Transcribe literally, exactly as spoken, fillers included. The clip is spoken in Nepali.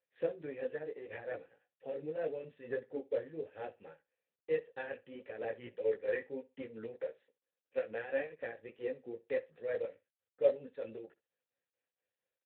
सन् दुई हजार एघारमा फर्मुला वन सिजनको पहिलो हाफमा एचआरटीका लागि दौड गरेको टिम लोटस र नारायण कार्तिकेयनको टेस्ट ड्राइभर करुण चन्दुर